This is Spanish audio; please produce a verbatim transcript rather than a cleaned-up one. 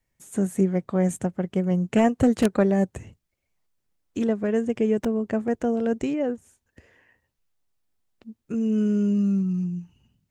Eso sí me cuesta porque me encanta el chocolate. Y lo peor es de que yo tomo café todos los días. Mm,